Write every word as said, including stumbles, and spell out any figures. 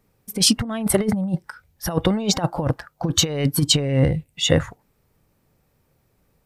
și tu n-ai înțeles nimic sau tu nu ești de acord cu ce zice șeful.